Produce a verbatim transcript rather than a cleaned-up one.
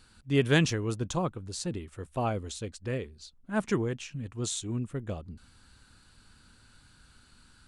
The adventure was the talk of the city for five or six days, after which it was soon forgotten.